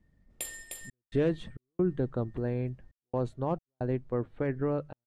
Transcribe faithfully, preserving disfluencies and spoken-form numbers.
The judge ruled the complaint was not valid per federal and